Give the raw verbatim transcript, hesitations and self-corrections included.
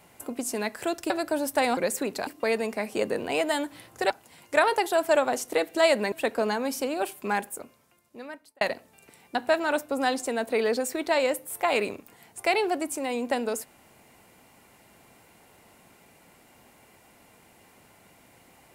skupić się na krótkich, wykorzystają grę Switcha w pojedynkach jeden na jeden, które gra ma także oferować tryb dla jednego. Przekonamy się już w marcu. Numer cztery. Na pewno rozpoznaliście na trailerze Switcha jest Skyrim. Skyrim w edycji na Nintendo Switch